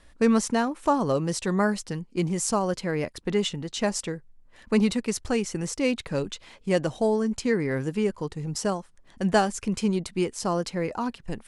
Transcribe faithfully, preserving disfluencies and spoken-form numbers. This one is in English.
We must now follow Mister Marston in his solitary expedition to Chester. When he took his place in the stagecoach, he had the whole interior of the vehicle to himself, and thus continued to be its solitary occupant